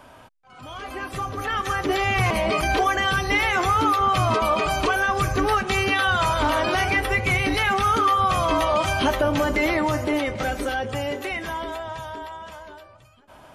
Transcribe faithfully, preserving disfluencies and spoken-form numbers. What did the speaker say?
हातामध्ये